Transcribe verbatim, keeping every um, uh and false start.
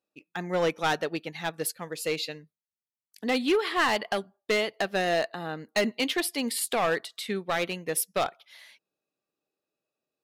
I'm really glad that we can have this conversation. Now, you had a bit of a um, an interesting start to writing this book.